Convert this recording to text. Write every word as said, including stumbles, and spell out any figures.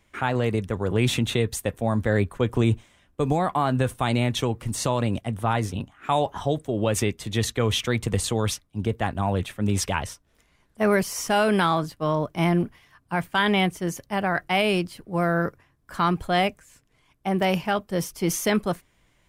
highlighted the relationships that formed very quickly, but more on the financial consulting advising. How helpful was it to just go straight to the source and get that knowledge from these guys? They were so knowledgeable, and our finances at our age were complex, and they helped us to simplify.